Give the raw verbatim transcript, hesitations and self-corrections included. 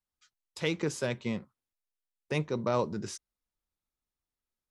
take a second, think about the decision